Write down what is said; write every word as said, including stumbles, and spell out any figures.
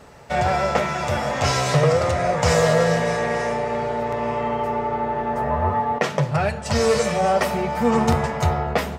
Hancur hatiku